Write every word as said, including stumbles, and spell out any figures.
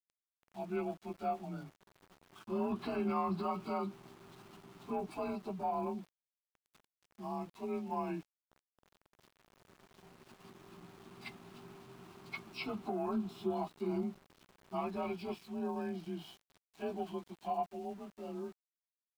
I'll be able to put that one in. Okay, now I've got that little plate at the bottom. I put in my chipboard, it's locked in. Now I gotta just rearrange these cables at the top a little bit better.